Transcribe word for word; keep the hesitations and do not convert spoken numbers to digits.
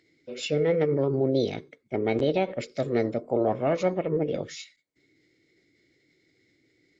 Reaccionen amb l'amoníac, de manera que es tornen de color rosa vermellós.